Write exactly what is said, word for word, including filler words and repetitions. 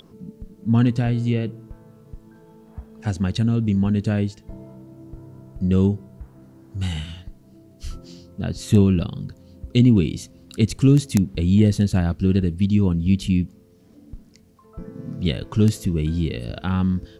monetized yet? Has my channel been monetized? No. Man, that's so long. Anyways, it's close to a year since I uploaded a video on YouTube. Yeah, close to a year. Um,